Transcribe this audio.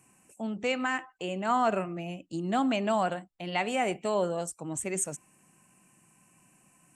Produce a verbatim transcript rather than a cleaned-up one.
un tema enorme y no menor en la vida de todos como seres sociales.